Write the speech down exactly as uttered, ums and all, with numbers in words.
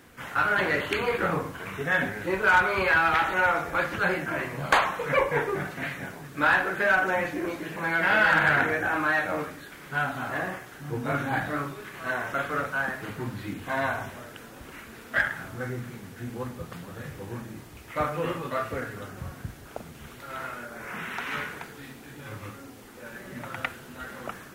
আপনাকে সীমিত হোক, কিন্তু আমি আপনার পয়সা হিত পাইনি। মায়ের কোথায় আপনাকে সীমিত সময় মায়ের হ্যাঁ